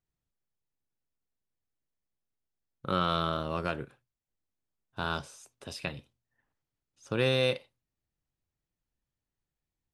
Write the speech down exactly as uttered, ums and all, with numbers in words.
ああ、わかる。ああ、す確かに。それ、